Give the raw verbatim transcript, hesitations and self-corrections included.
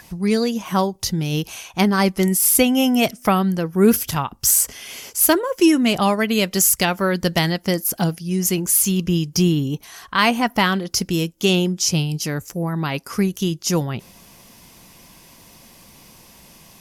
really helped me, and I've been singing it from the rooftops. Some of you may already have discovered the benefits of using C B D. I have found it to be a game changer for my creaky joint.